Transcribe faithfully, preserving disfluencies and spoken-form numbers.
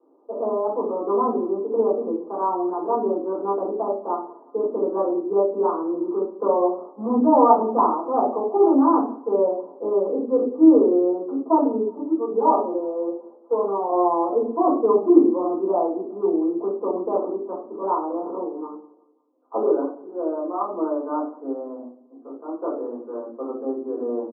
Eh, appunto domani ventitré aprile sarà una grande giornata di festa per celebrare i dieci anni di questo museo abitato. Ecco, come nasce eh, e perché, che, quali, che tipo di opere sono esposte o vivono, direi, di più in questo museo così particolare a Roma? Allora, il M A M nasce in sostanza per proteggere